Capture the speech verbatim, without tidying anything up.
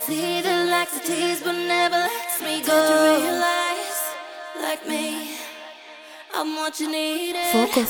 See the laxities but never lets me go. Don't you realize, like me, I'm what you needed? Focal